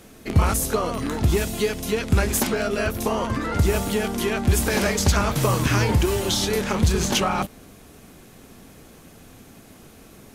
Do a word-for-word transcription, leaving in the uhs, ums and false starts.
My skunk, yep, yep, yep, now you smell that funk. Yep, yep, yep, this that H-Time funk. I ain't doing shit, I'm just driving.